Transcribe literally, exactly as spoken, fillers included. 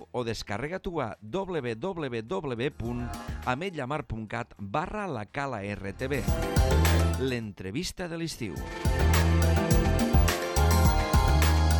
o descarrega-t'ho a www.ametllamar.cat barra la cala R T V. L'entrevista de l'estiu.